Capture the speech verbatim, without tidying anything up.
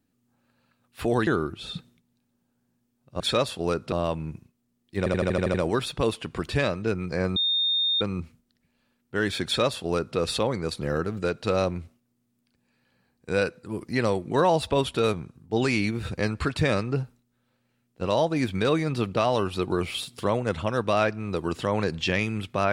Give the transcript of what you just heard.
four years successful at, um, you know, you know, you know, we're supposed to pretend and, and been very successful at uh, sowing this narrative that, um, that, you know, we're all supposed to believe and pretend that all these millions of dollars that were thrown at Hunter Biden, that were thrown at James Biden,